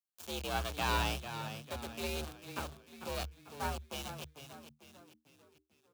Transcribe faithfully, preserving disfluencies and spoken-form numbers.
See the other guy. Typically,